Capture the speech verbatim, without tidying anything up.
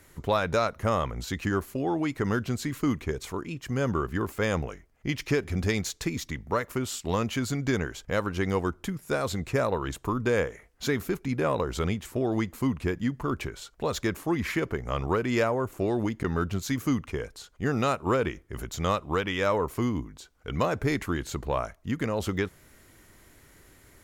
Supply dot com and secure four-week emergency food kits for each member of your family. Each kit contains tasty breakfasts, lunches, and dinners, averaging over two thousand calories per day. Save fifty dollars on each four-week food kit you purchase. Plus, get free shipping on Ready Hour four-week emergency food kits. You're not ready if it's not Ready Hour Foods. At My Patriot Supply, you can also get